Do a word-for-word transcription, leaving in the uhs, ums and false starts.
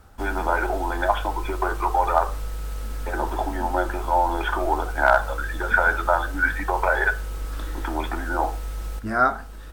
En wij de onderlinge afstand beter op orde hadden. En op de goede momenten gewoon uh, scoren. Ja, dan is die wedstrijd uiteindelijk nu is die wel bij je. En toen was het drie nul. Ja,